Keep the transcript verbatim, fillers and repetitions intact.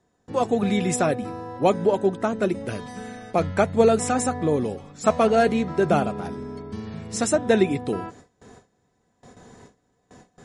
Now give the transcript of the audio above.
Huwag akong lilisanin, wag mo akong tatalikdan, pagkat walang sasaklolo sa panganib na daratan. Sa sandaling ito,